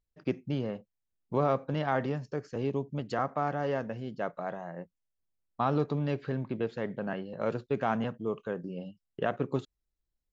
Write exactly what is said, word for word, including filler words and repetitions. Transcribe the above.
कितनी है, वह अपने ऑडियंस तक सही रूप में जा पा रहा है या नहीं जा पा रहा है। मान लो तुमने एक फिल्म की वेबसाइट बनाई है और उस पे गाने अपलोड कर दिए हैं या फिर कुछ